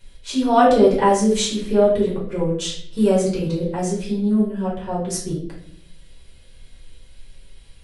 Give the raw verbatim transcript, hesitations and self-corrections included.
She halted as if she feared to approach. He hesitated as if he knew not how to speak.